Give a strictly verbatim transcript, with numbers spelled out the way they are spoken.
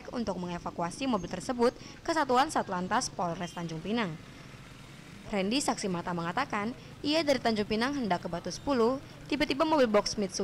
untuk mengevakuasi mobil tersebut ke Satuan Satlantas Polres Tanjung Pinang. Randy, saksi mata, mengatakan ia dari Tanjung Pinang hendak ke Batu sepuluh, tiba-tiba mobil box Mitsubishi